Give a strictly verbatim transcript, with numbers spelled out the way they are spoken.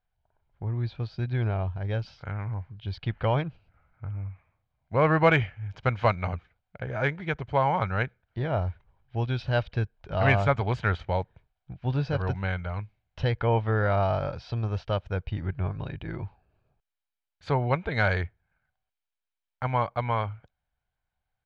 What are we supposed to do now? I guess. I don't know. Just keep going? Uh, well, everybody, it's been fun. No, I, I think we get to plow on, right? Yeah. We'll just have to... Uh, I mean, it's not the listener's fault. We'll just have to man down. take over uh, some of the stuff that Pete would normally do. So one thing I... I'm a... I'm a